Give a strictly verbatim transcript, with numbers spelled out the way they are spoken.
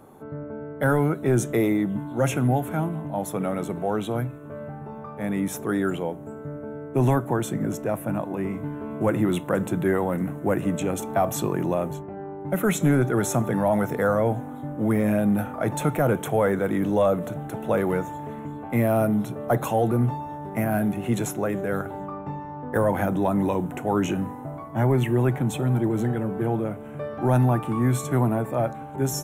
Arrow is a Russian wolfhound, also known as a Borzoi, and he's three years old. The lure coursing is definitely what he was bred to do and what he just absolutely loves. I first knew that there was something wrong with Arrow when I took out a toy that he loved to play with, and I called him, and he just laid there. Arrow had lung lobe torsion. I was really concerned that he wasn't going to be able to run like he used to, and I thought, this